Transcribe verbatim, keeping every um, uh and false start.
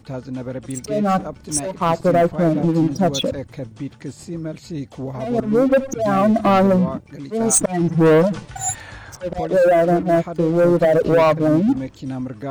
ታዝነበረ ቢል ጌትስ አብትና I can't even touch it. ከቢድ ክሲ መልሲ ኩዋሃቡ move it down on the stand here so that way I don't have to worry about it wobbling.